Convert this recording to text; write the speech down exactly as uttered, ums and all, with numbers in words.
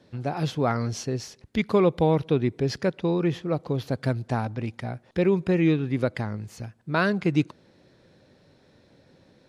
a Suances, piccolo porto di pescatori sulla costa cantabrica, per un periodo di vacanza, ma anche di